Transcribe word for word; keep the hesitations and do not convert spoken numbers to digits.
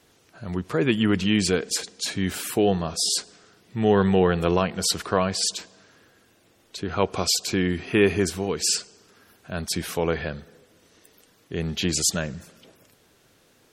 And we pray that you would use it to form us more and more in the likeness of Christ, to help us to hear his voice and to follow him. In Jesus' name.